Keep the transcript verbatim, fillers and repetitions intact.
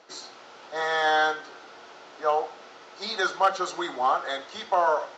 and, you know, eat as much as we want and keep our